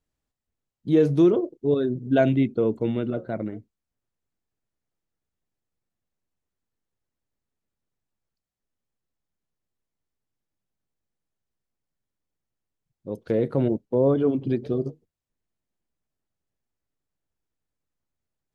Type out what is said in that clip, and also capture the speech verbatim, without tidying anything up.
¿Y es duro o es blandito? ¿Cómo es la carne? Ok, como un pollo, un tritur.